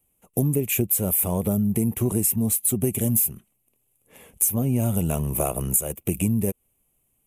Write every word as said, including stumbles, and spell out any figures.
Umweltschützer fordern, den Tourismus zu begrenzen. Zwei Jahre lang waren seit Beginn der